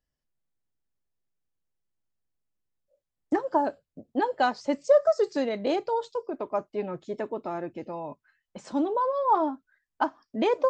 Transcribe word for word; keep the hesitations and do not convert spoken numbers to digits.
なんか、なんか節約術で冷凍しとくとかっていうのを聞いたことあるけど、えそのままは、あ、冷凍